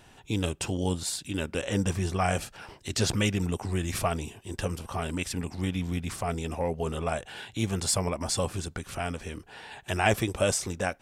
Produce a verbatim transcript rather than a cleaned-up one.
you know, towards, you know, the end of his life, it just made him look really funny in terms of kind of, it makes him look really, really funny and horrible in the light, even to someone like myself who's a big fan of him. And I think personally that